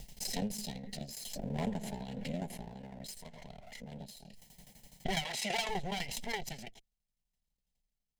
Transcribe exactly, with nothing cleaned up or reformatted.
This instinct is wonderful and beautiful, and I respect that tremendously. Yeah, well, see, that was my experience as a kid.